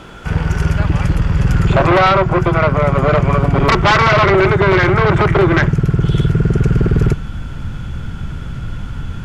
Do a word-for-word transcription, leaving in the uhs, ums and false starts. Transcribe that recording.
சரியான போட்டு நடக்கும் அந்த பேரை முழுக்க பார்வையாளர்கள் நின்றுக்குங்க. இன்னொரு சுற்று இருக்குண்ணே.